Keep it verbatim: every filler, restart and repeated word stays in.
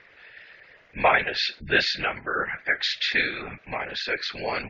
minus this number, x two minus x one,